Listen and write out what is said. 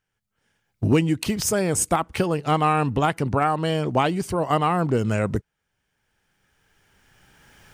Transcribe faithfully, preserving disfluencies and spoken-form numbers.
When you keep saying stop killing unarmed black and brown men, why you throw unarmed in there?